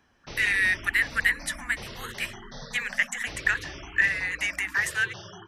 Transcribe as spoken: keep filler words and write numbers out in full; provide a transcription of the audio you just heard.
Øh, hvordan, hvordan tog man imod det? Jamen rigtig, rigtig godt. Øh, det, det er faktisk noget, vi...